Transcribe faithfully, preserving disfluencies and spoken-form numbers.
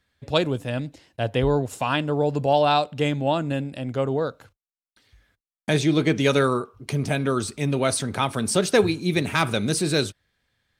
played with him, that they were fine to roll the ball out game one and, and go to work. As you look at the other contenders in the Western Conference, such that we even have them, this is as